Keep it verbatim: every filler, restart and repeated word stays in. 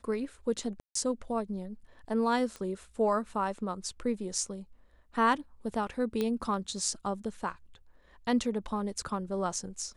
grief, which had been so poignant and lively four or five months previously, had, without her being conscious of the fact, entered upon its convalescence.